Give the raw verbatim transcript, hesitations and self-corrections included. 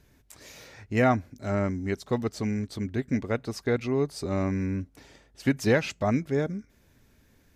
Ja, ähm, jetzt kommen wir zum, zum dicken Brett des Schedules. Ähm, es wird sehr spannend werden.